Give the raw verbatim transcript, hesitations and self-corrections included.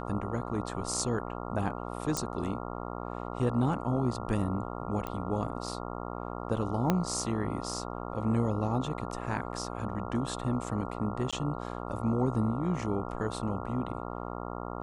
than directly to assert that, physically, he had not always been what he was, that a long series of neurologic attacks had reduced him from a condition of more than usual personal beauty